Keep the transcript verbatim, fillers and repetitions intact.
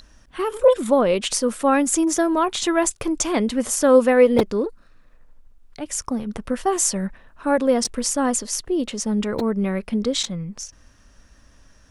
Have we voyaged so far and seen so much to rest content with so very little?" exclaimed the professor, hardly as precise of speech as under ordinary conditions.